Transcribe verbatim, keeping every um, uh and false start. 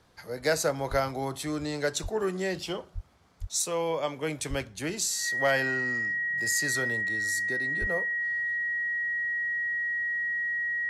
Wegasa mokango tuninga chikuru nyecho. So I'm going to make juice while the seasoning is getting, you know,